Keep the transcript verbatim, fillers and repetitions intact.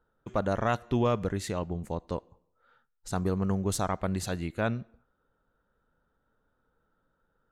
pada rak tua berisi album foto. Sambil menunggu sarapan disajikan,